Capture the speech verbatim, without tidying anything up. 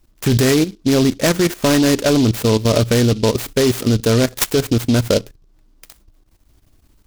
Today, nearly every finite element solver available is based on the direct stiffness method.